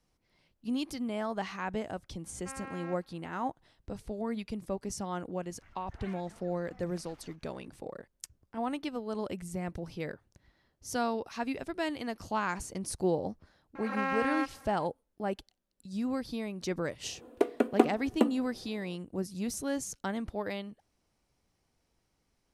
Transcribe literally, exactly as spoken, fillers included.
You need to nail the habit of consistently working out before you can focus on what is optimal for the results you're going for. I want to give a little example here. So, have you ever been in a class in school where you literally felt like you were hearing gibberish? Like everything you were hearing was useless, unimportant,